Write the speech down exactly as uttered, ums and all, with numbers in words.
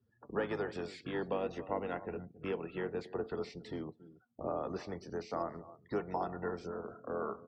regular just earbuds, you're probably not going to be able to hear this, but if you're listening to uh, listening to this on good monitors or, or